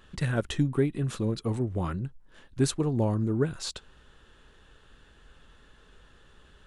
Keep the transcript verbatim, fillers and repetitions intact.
To have too great influence over one, this would alarm the rest.